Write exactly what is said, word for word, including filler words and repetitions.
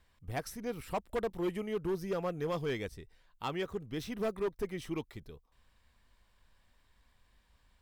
ভ্যাকসিনের সবকটা প্রয়োজনীয় ডোজই আমার নেওয়া হয়ে গেছে। আমি এখন বেশিরভাগ রোগ থেকেই সুরক্ষিত।